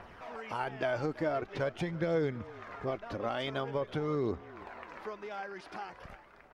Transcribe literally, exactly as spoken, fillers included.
And the hooker touching down for try number two. From the Irish pack.